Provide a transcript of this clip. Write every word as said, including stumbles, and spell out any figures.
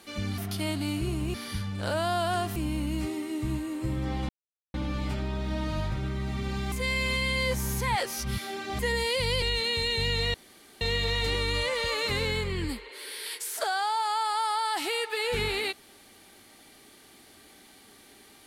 öfkeli, öfkeli. Ses dilin sahibi.